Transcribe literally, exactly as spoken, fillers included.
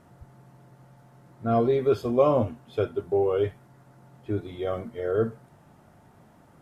"Now leave us alone," said the boy to the young Arab.